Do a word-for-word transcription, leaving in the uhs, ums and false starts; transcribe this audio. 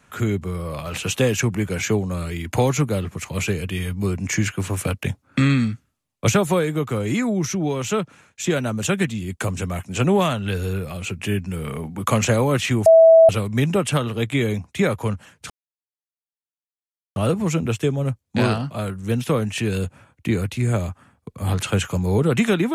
købe altså statsobligationer i Portugal, på trods af, at det er mod den tyske forfatning. Mm. Og så for ikke at gøre E U sur, så siger han, at så kan de ikke komme til magten. Så nu har han lavet altså, den øh, konservative altså mindretalregering. De har kun tredive procent af stemmerne mod ja. venstreorienterede, de, og de har halvtreds komma otte, og de kan alligevel